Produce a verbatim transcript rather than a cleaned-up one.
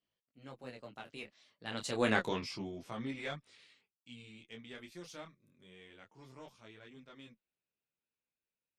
no puede compartir la Nochebuena con su familia. Y en Villaviciosa, eh, la Cruz Roja y el Ayuntamiento